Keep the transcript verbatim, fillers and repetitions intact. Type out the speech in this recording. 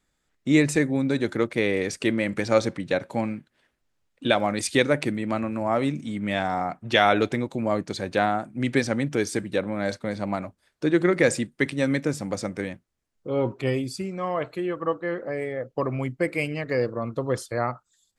Y el segundo yo creo que es que me he empezado a cepillar con la mano izquierda, que es mi mano no hábil, y me ha, ya lo tengo como hábito, o sea, ya mi pensamiento es cepillarme una vez con esa mano. Entonces yo creo que así pequeñas metas están bastante bien. Ok, sí, no, es que yo creo que eh, por muy pequeña que de pronto pues sea